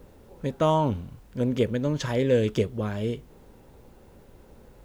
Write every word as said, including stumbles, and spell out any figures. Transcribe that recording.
ไม่ต้องเงินเก็บไม่ต้องใช้เลยเก็บไว้